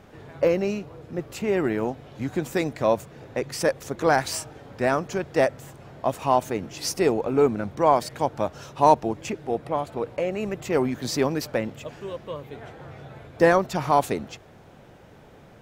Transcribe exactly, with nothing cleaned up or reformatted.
Any material you can think of except for glass down to a depth of half inch. Steel, aluminium, brass, copper, hardboard, chipboard, plasterboard, any material you can see on this bench. Up to, up to half inch. Down to half inch.